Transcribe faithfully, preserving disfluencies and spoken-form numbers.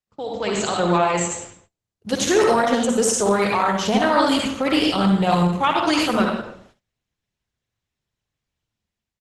cool place otherwise. The true origins of the story are generally pretty unknown, probably from a